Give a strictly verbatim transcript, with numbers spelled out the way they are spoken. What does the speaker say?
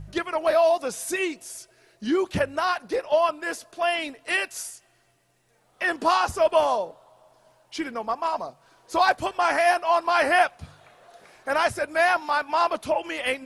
giving away all the seats. You cannot get on this plane. It's impossible. She didn't know my mama. So I put my hand on my hip, and I said, ma'am, my mama told me ain't